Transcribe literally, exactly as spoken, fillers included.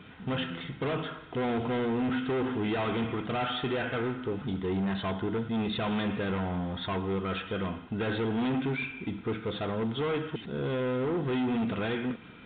Mas que pronto, com, com um estofo e alguém por trás seria a casa de topo. E daí nessa altura, inicialmente eram, salvo eu, acho que eram dez elementos e depois passaram a dezoito. Uh, houve aí um interregno.